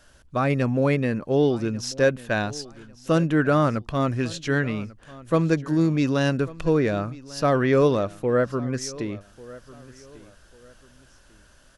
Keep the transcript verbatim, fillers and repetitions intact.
Wainamoinen, old and steadfast, thundered on upon his journey from the gloomy land of Pohja, Sariola, forever misty.